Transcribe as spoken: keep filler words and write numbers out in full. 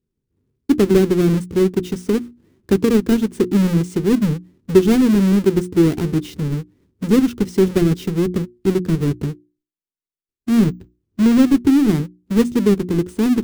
И, поглядывая на стрелку часов, которые, кажется, именно сегодня бежали намного быстрее обычного, девушка все ждала чего-то или кого-то. Нет, но я бы поняла, если бы этот Александр